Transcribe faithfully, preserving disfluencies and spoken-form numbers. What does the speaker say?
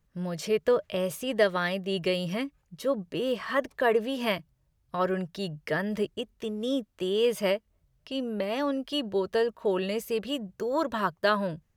मुझे तो ऐसी दवाएँ दी गई हैं जो बेहद कड़वी हैं और उनकी गंध इतनी तेज है कि मैं उनकी बोतल खोलने से भी दूर भागता हूँ।